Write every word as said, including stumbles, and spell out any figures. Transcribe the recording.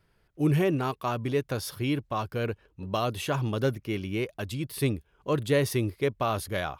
انہیں ناقابل تسخیر پا کر بادشاہ مدد کے لیے اجیت سنگھ اور جے سنگھ کے پاس گیا۔